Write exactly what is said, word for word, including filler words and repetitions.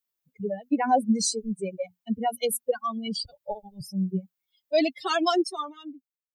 biraz düşünceli, biraz espri anlayışı olsun diye. Böyle karman çorman bir